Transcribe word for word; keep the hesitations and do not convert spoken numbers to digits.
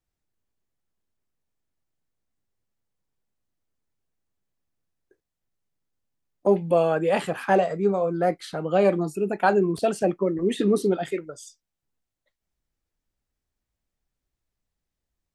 اوبا، دي اخر حلقه دي ما اقولكش هتغير نظرتك عن المسلسل كله، مش الموسم الاخير بس.